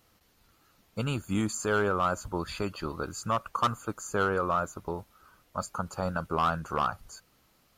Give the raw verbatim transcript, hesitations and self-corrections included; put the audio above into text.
Any view serializable schedule that is not conflict serializable must contain a blind write.